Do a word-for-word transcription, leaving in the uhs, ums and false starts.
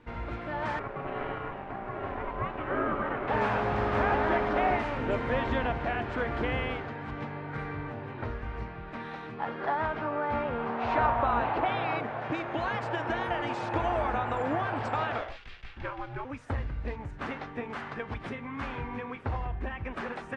The vision of Patrick Kane. I love the way. Shot by Kane. He blasted that and he scored on the one-timer. Now I know we said things, did things that we didn't mean, and we fall back into the